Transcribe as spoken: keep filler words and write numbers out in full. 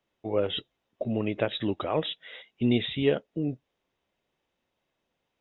Les comunitats locals inicia un